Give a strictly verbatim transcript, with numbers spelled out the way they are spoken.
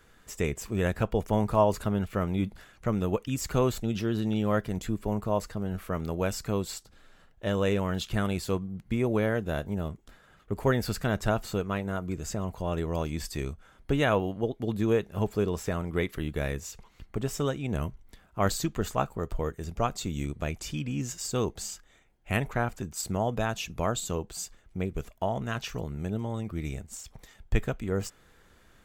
states. We had a couple phone calls coming from New from the East Coast, New Jersey, New York, and two phone calls coming from the West Coast, L A, Orange County. So be aware that, you know, recording was kind of tough, so it might not be the sound quality we're all used to. But yeah, we'll we'll do it. Hopefully it'll sound great for you guys. But just to let you know, our Super Slackware Report is brought to you by T D's Soaps, handcrafted small batch bar soaps made with all natural and minimal ingredients. Pick up yours.